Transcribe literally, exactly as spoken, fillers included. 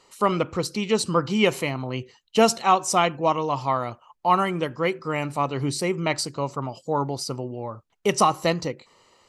from the prestigious Murguia family just outside Guadalajara, honoring their great-grandfather who saved Mexico from a horrible civil war. It's authentic.